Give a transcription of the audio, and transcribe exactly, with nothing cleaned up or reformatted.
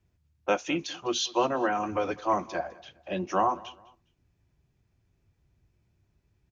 Lafitte was spun around by the contact and dropped.